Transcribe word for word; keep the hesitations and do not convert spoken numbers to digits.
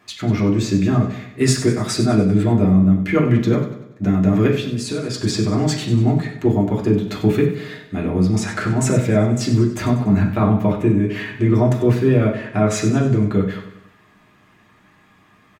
question aujourd'hui, c'est bien, est-ce que Arsenal a besoin d'un, d'un pur buteur, d'un, d'un vrai finisseur? Est-ce que c'est vraiment ce qui nous manque pour remporter de trophées? Malheureusement, ça commence à faire un petit bout de temps qu'on n'a pas remporté de, de grands trophées à, à Arsenal, donc euh,